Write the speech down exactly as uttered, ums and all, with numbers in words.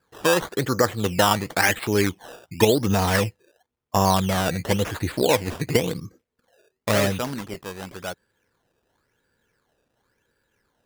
first introduction of Bond is actually GoldenEye on uh, Nintendo sixty-four with the game. And so many cases of introduction.